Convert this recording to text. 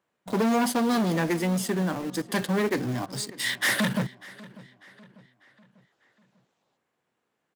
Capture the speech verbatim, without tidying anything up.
子供がそんなに投げ銭するなら絶対止めるけどね、私。